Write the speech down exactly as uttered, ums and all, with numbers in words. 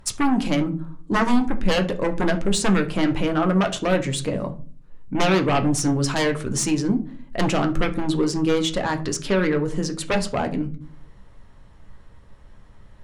Spring came. Lurline prepared to open up her summer campaign on a much larger scale. Mary Robinson was hired for the season, and John Perkins was engaged to act as carrier with his express wagon.